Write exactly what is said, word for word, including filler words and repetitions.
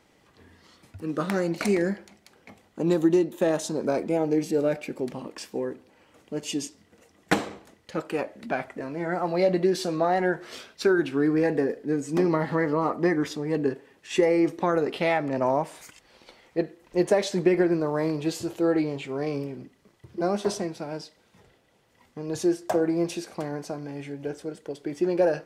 And behind here, I never did fasten it back down. There's the electrical box for it. Let's just tuck that back down there. Um, we had to do some minor surgery. We had to, this new microwave is a lot bigger, so we had to shave part of the cabinet off. It It's actually bigger than the range. This is a thirty inch range. No, it's the same size. And this is thirty inches clearance I measured. That's what it's supposed to be. It's even got a